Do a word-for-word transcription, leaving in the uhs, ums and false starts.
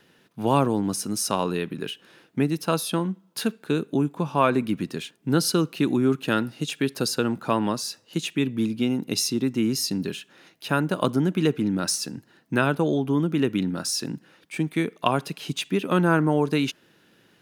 var olmasını sağlayabilir. Meditasyon tıpkı uyku hali gibidir. Nasıl ki uyurken hiçbir tasarım kalmaz, hiçbir bilginin esiri değilsindir. Kendi adını bile bilmezsin, nerede olduğunu bile bilmezsin. Çünkü artık hiçbir önerme orada iş